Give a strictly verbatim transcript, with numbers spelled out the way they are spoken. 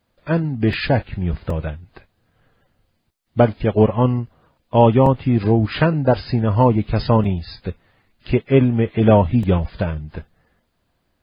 ان به شک می افتادند. بلکه قرآن آیاتی روشن در سینه های کسانی است که علم الهی یافتند